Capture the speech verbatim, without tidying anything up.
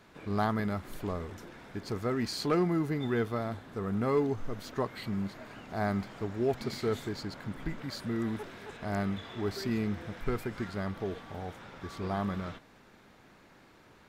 laminar flow. It's a very slow-moving river, there are no obstructions, and the water surface is completely smooth, and we're seeing a perfect example of this laminar